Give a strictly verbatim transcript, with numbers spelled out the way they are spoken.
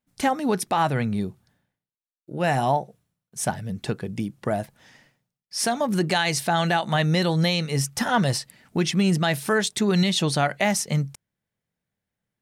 Tell me what's bothering you." "Well," Simon took a deep breath, "some of the guys found out my middle name is Thomas, which means my first two initials are S and T."